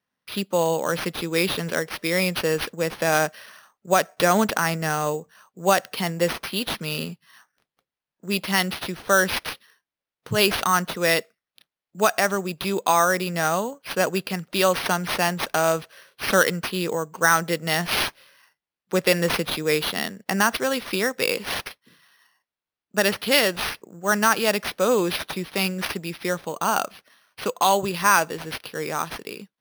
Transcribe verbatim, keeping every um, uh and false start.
people or situations or experiences with uh, what don't I know, what can this teach me, we tend to first place onto it whatever we do already know so that we can feel some sense of certainty or groundedness within the situation. And that's really fear-based. But as kids, we're not yet exposed to things to be fearful of. So all we have is this curiosity.